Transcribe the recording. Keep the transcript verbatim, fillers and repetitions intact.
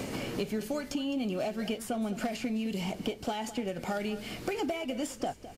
If you're fourteen and you ever get someone pressuring you to get plastered at a party, bring a bag of this stuff.